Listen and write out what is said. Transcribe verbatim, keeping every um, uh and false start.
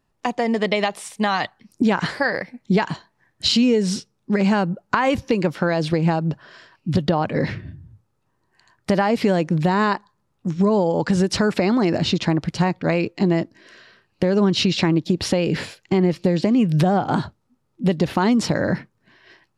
at the end of the day, that's not yeah. her. Yeah. She is Rahab. I think of her as Rahab, the daughter. That I feel like that role, because it's her family that she's trying to protect, right? And it, they're the ones she's trying to keep safe. And if there's any the that defines her,